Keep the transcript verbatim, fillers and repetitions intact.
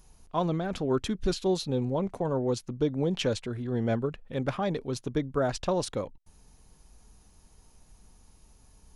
On the mantel were two pistols, and in one corner was the big Winchester, he remembered, and behind it was the big brass telescope.